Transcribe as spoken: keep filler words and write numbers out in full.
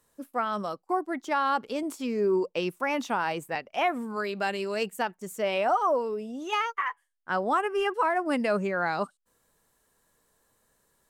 from a corporate job into a franchise that everybody wakes up to say, oh, yeah, I want to be a part of Window Hero.